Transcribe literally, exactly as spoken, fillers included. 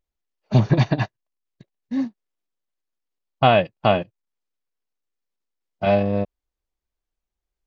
はい、はい。え